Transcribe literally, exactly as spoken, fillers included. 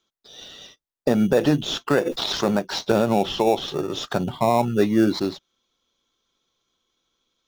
Embedded scripts from external sources can harm the user's